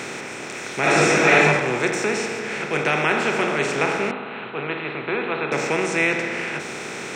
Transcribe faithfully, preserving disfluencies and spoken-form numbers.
Manches ist einfach nur witzig. Und da manche von euch lachen und mit diesem Bild, was ihr davon seht,